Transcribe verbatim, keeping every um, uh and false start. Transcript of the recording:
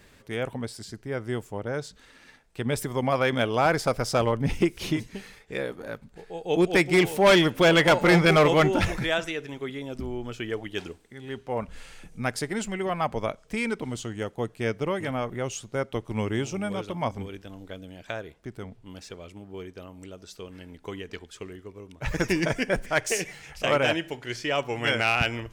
Έρχομαι στη Σιτία δύο φορές και μέσα στη βδομάδα είμαι Λάρισα, Θεσσαλονίκη. Ούτε Γκίλφόιλ που έλεγα πριν δεν οργώνει. Όπου χρειάζεται για την οικογένεια του Μεσογειακού Κέντρου. Λοιπόν, να ξεκινήσουμε λίγο ανάποδα. Τι είναι το Μεσογειακό Κέντρο, για, να, για όσους δεν το γνωρίζουν, να το μάθουν. Μπορείτε να μου κάνετε μια χάρη? Πείτε μου. Με σεβασμό μπορείτε να μου μιλάτε στον ελληνικό, γιατί έχω ψυχολογικό πρόβλημα. Εντάξει. Θα ήταν υποκρισία από μένα αν